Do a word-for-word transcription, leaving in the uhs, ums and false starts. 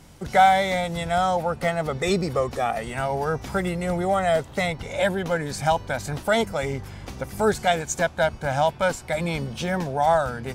Guy, and you know, we're kind of a baby boat guy. You know, we're pretty new. We want to thank everybody who's helped us, and frankly, the first guy that stepped up to help us, a guy named Jim Rard.